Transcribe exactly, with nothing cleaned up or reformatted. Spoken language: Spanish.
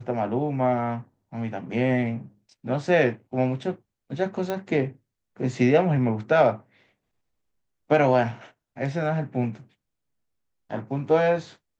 gusta Maluma, a mí también. No sé, como muchas muchas cosas que coincidíamos y me gustaba. Pero bueno, ese no es el punto. El punto es